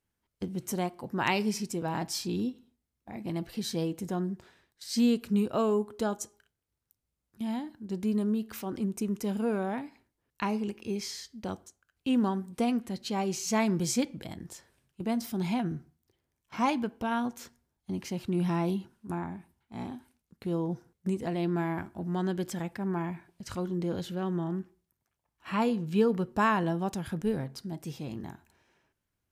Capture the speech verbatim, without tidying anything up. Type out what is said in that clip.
het betrek op mijn eigen situatie, waar ik in heb gezeten, dan zie ik nu ook dat ja, de dynamiek van intiem terreur eigenlijk is dat iemand denkt dat jij zijn bezit bent. Je bent van hem. Hij bepaalt, en ik zeg nu hij, maar ja, ik wil niet alleen maar op mannen betrekken, maar het grotendeel is wel man. Hij wil bepalen wat er gebeurt met diegene.